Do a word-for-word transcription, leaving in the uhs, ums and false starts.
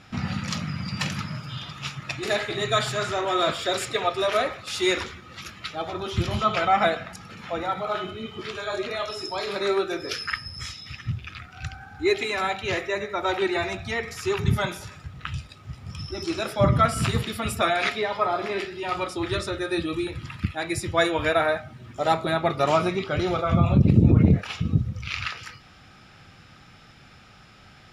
यह है किले का शर्स दरवाज़ा। शर्स के मतलब है शेर। यहाँ पर दो शेरों का पहरा है और यहाँ पर जितनी खुली जगह दिख रही है यहाँ पर सिपाही भरे हुए थे। ये थी यहाँ की एहतियाती तदाबीर यानी कि सेफ डिफेंस। ये बिदर फोर्ट का सेफ डिफेंस था, यानी कि यहाँ पर आर्मी रहती थी, यहाँ पर सोल्जर्स रहते थे, जो भी यहाँ के सिपाही वगैरह है। और आपको यहाँ पर दरवाजे की कड़ी बताता हूँ कितनी बड़ी है।